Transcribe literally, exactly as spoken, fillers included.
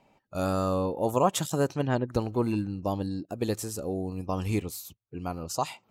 اوفر واتش اخذت منها نقدر نقول النظام الابيليتيز او نظام الهيروز بالمعنى الصح،